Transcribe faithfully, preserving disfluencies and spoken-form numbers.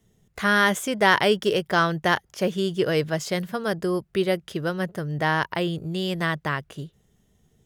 ꯊꯥ ꯑꯁꯤꯗ ꯑꯩꯒꯤ ꯑꯦꯀꯥꯎꯟꯠꯇ ꯆꯍꯤꯒꯤ ꯑꯣꯏꯕ ꯁꯦꯟꯐꯝ ꯑꯗꯨ ꯄꯤꯔꯛꯈꯤꯕ ꯃꯇꯝꯗ ꯑꯩ ꯅꯦꯅꯥ ꯇꯥꯈꯤ꯫